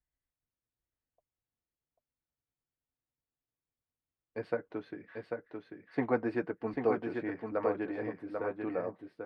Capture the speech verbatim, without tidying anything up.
Exacto, sí, exacto, sí. cincuenta y siete punto ocho, sí, la mayoría de gente está de tu lado.